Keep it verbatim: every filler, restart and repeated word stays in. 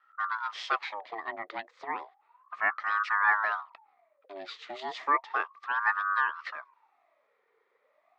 Maybe this section can't handle take three. If our character are around, and he chooses for attack, throw them in there too.